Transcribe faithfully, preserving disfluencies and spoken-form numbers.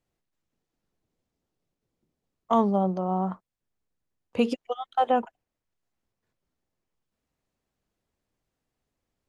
Allah Allah. Peki bununla alakalı